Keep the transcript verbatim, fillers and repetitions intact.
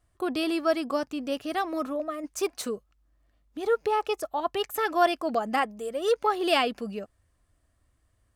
को डेलिभरी गति देखेर म रोमाञ्चित छु। मेरो प्याकेज अपेक्षा गरेको भन्दा धेरै पहिले आइपुग्यो!